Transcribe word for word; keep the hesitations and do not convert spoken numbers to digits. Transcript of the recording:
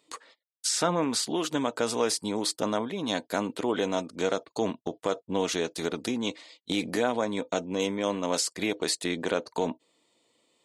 Самым сложным оказалось не установление контроля над городком у подножия твердыни и гаванью одноименного с крепостью и городком,